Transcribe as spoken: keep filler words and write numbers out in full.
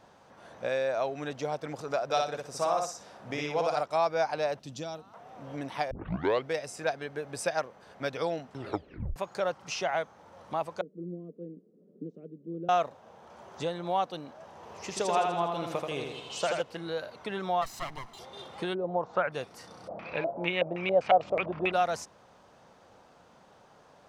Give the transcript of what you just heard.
أو من الجهات ذات الاختصاص بوضع رقابة على التجار من بيع السلع بسعر مدعوم. فكرت بالشعب ما فكرت بالمواطن. نصعد الدولار زين المواطن شو سوى هذا المواطن الفقير؟ صعدت كل المواطن صعدت كل الأمور صعدت مئة بالمئة صار صعود الدولار.